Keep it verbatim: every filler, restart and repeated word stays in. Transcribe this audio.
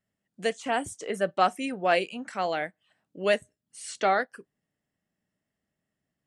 The chest is a buffy white in color with stark